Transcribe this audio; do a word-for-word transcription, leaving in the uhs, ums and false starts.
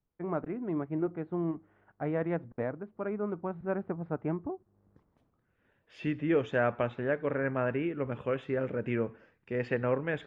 En Madrid, me imagino que es un... Hay áreas verdes por ahí donde puedes hacer este pasatiempo. Sí, tío, o sea, para salir a correr en Madrid, lo mejor es ir al Retiro, que es enorme, es